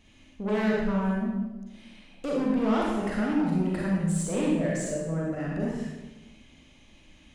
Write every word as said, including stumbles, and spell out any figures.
Whereupon, "It would be awfully kind of you to come and stay here," said Lord Lambeth.